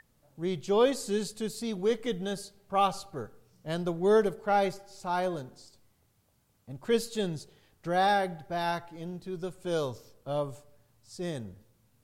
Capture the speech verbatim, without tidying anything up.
rejoices to see wickedness prosper and the word of Christ silenced, and Christians dragged back into the filth of sin.